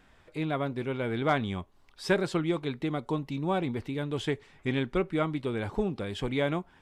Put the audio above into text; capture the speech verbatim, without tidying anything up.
en la banderola del baño. Se resolvió que el tema continuara investigándose en el propio ámbito de la Junta de Soriano